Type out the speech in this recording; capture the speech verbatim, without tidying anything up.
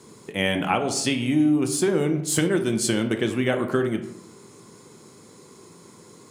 And I will see you soon, sooner than soon, because we got recruiting